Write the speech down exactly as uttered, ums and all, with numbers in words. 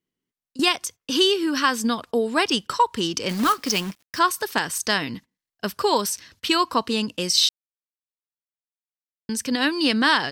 Yet he who has not already copied in marketing cast the first stone. Of course, pure copying is sh- can only emerge